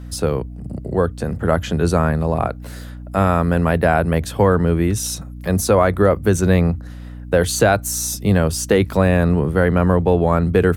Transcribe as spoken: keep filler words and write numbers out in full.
so worked in production design a lot. Um, and my dad makes horror movies. And so I grew up visiting their sets, you know, Stakeland, a very memorable one, Bitter